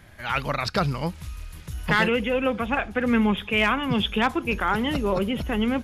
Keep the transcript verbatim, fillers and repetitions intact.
Algo rascas, ¿no? Claro, yo lo pasa, pero me mosquea, me mosquea porque cada año digo, oye, este año me